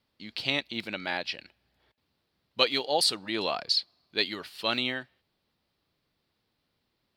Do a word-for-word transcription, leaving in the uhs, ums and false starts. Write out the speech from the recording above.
you can't even imagine. But you'll also realize that you're funnier